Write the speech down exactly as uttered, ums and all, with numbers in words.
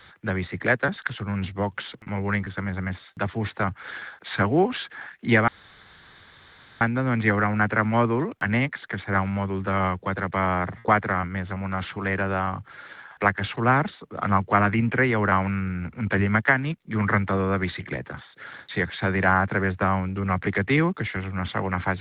de bicicletes, que són uns bocs molt bonics, a més a més de fusta, segurs, i a banda doncs, hi haurà un altre mòdul annex, que serà un mòdul de quatre per quatre, més amb una solera de plaques solars, en el qual a dintre hi haurà un, un taller mecànic i un rentador de bicicletes. S'hi accedirà a través d'un aplicatiu, que això és una segona fase